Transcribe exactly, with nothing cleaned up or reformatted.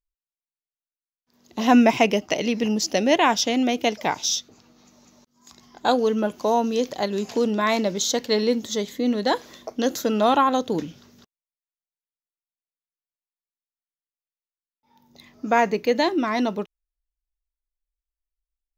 اهم حاجة التقليب المستمر عشان ما يكلكعش. اول ما القوام يتقل ويكون معانا بالشكل اللي انتوا شايفينه ده نطفي النار على طول. بعد كده معانا